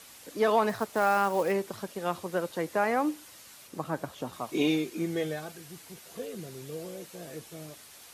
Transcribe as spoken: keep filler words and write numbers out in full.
ירון, איך אתה רואה את החקירה החוזרת שהייתה היום? ואחר כך שחר. היא מלאה בוויכוחים, אני לא רואה את ה...